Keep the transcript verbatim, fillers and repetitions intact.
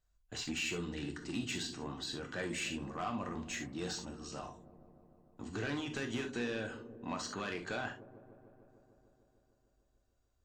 освещенный электричеством, сверкающий мрамором чудесных зал. В гранит одетая Москва-река